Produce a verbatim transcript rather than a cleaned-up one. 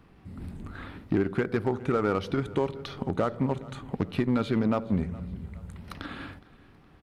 Ég vil hvetja fólk til að vera stuttort og gagnort og kynna sig með nafni.